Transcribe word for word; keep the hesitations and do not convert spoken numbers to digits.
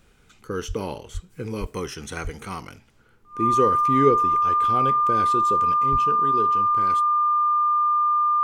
Cursed dolls, and love potions have in common. These are a few of the iconic facets of an ancient religion passed